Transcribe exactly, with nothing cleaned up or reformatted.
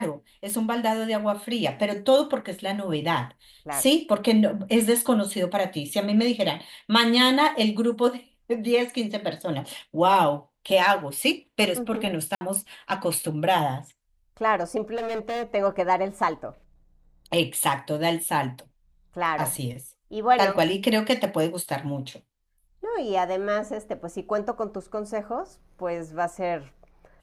es un baldado de agua fría, pero todo porque es la novedad, Claro. ¿sí? Porque no, es desconocido para ti. Si a mí me dijeran, mañana el grupo de diez quince personas, wow, ¿qué hago? Sí, pero es porque Ujú. no estamos acostumbradas. Claro, simplemente tengo que dar el salto. Exacto, da el salto. Claro. Así es. Y Tal bueno, cual, y creo que te puede gustar mucho. no, y además, este, pues si cuento con tus consejos, pues va a ser